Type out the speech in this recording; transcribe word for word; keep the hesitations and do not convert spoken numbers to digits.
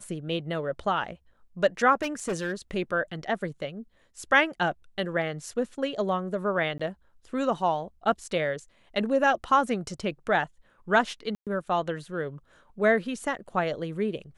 Patsy made no reply, but dropping scissors, paper, and everything, sprang up and ran swiftly along the veranda, through the hall, upstairs, and without pausing to take breath, rushed into her father's room, where he sat quietly reading.